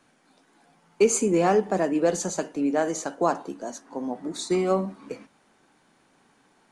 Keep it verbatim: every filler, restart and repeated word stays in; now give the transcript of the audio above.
Es ideal para diversas actividades acuáticas como buceo,